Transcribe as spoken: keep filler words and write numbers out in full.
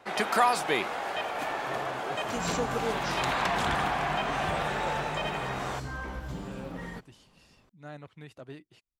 To Crosby. Ich, nein, noch nicht, aber ich